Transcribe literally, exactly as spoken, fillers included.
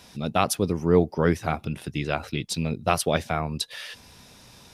Like, that's where the real growth happened for these athletes. And that's what I found